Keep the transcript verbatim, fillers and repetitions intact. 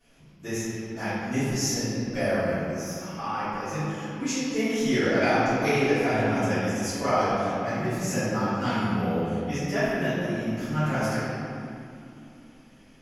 This magnificent bearing, this high place. And we should think here about the way that Farinata is described. Magnificent, not Nanimo, is definitely in contrast to